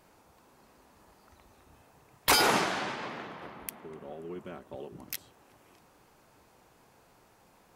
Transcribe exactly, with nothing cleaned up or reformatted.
Pull it all the way back all at once.